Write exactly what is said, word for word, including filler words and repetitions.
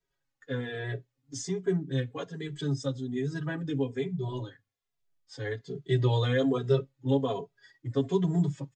é, cinco, é, quatro vírgula cinco por cento dos Estados Unidos ele vai me devolver em dólar, certo? E dólar é a moeda global. Então todo mundo fa-